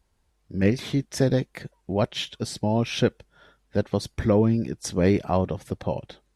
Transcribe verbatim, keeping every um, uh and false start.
Melchizedek watched a small ship that was plowing its way out of the port.